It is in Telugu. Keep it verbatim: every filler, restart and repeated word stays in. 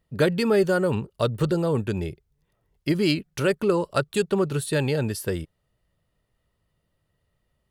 గడ్డి మైదానం అద్భుతంగా ఉంటుంది, ఇవి ట్రెక్లో అత్యుత్తమ దృశ్యాన్ని అందిస్తాయి.